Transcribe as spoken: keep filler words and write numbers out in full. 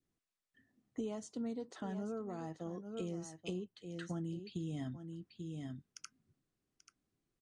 The estimated time the of estimated arrival time of is eight twenty p m